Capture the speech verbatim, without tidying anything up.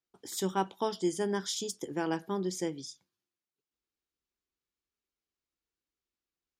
se rapproche des anarchistes vers la fin de sa vie.